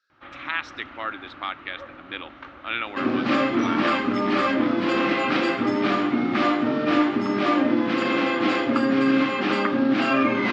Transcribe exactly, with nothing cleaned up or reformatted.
fantastic part of this podcast in the middle. I don't know where it was.